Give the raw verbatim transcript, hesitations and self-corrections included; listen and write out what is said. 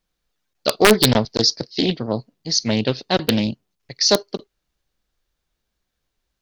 The organ of this cathedral is made of ebony, except the